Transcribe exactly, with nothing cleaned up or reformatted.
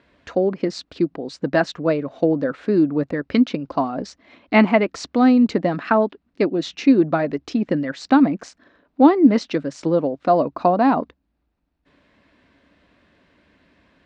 told his pupils the best way to hold their food with their pinching claws, and had explained to them how it was chewed by the teeth in their stomachs, one mischievous little fellow called out,